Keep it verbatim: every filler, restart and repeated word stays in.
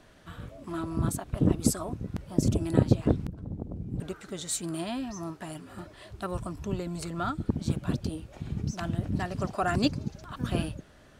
Maman s'appelle Abissou, c'est une ménagère. Depuis que je suis née, mon père, d'abord comme tous les musulmans, j'ai parti dans l'école coranique. Après,